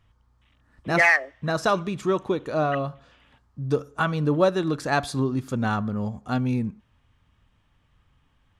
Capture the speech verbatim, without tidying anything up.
Now, yes. now South Beach, real quick. Uh, the I mean, the weather looks absolutely phenomenal. I mean,